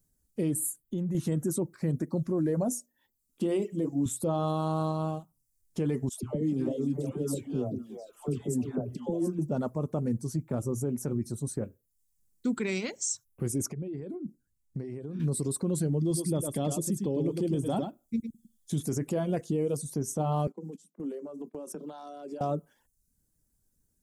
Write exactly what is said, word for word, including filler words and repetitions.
es indigentes o gente con problemas que le gusta, que le gusta vivir ahí dentro de la ciudad. Que es que a todos les dan apartamentos y casas del servicio social. ¿Tú crees? Pues es que me dijeron, me dijeron, nosotros conocemos los, las casas y todo lo que les dan. Si usted se queda en la quiebra, si usted está con muchos problemas, no puede hacer nada, ya